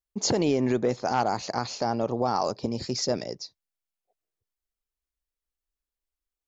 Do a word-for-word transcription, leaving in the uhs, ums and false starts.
tynnu unrhyw beth arall allan o'r wal cyn i chi symud?